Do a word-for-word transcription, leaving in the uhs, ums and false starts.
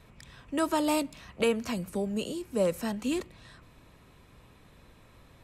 Novaland đem thành phố Mỹ về Phan Thiết.